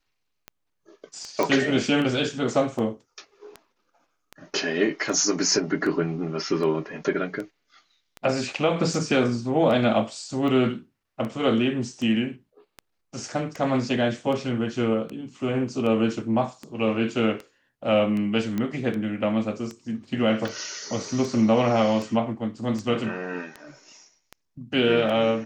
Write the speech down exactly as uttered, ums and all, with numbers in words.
Okay. Ich stelle mir das echt interessant vor. Okay, kannst du so ein bisschen begründen, was ist so der Hintergedanke? Also ich glaube, das ist ja so eine absurde, absurder Lebensstil. Das kann, kann man sich ja gar nicht vorstellen, welche Influence oder welche Macht oder welche, ähm, welche Möglichkeiten, die du damals hattest, die, die du einfach aus Lust und Laune heraus machen konntest. Du konntest Leute Mm, be, mm, äh,